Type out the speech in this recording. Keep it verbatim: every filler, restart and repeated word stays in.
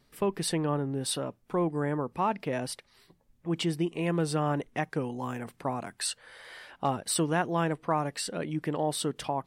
focusing on in this uh, program or podcast, which is the Amazon Echo line of products. Uh, so that line of products, uh, you can also talk